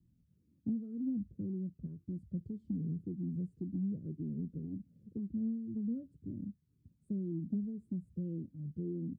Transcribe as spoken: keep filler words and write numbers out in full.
We've already had plenty of practice petitioning for Jesus to be our daily bread in praying the Lord's Prayer, saying, "Give us this day our daily